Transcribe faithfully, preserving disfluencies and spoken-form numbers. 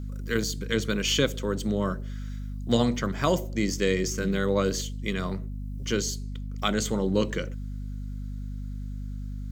there's there's been a shift towards more long-term health these days than there was, you know, just I just want to look good.